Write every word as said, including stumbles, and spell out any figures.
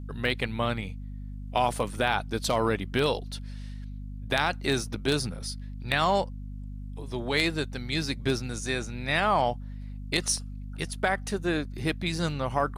making money off of that that's already built. That is the business. Now, the way that the music business is now, it's it's back to the hippies and the hardcore